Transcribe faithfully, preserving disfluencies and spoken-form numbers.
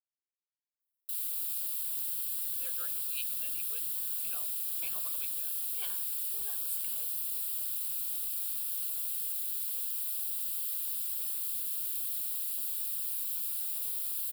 there during the week, and then he would, you know, be yeah. home on the weekend. Yeah, well, that was good.